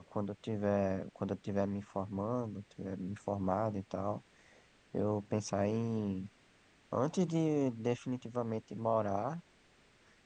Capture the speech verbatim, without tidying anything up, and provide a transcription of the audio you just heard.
quando eu tiver, quando eu tiver me formando, tiver me formado e tal, eu pensar em, antes de definitivamente morar,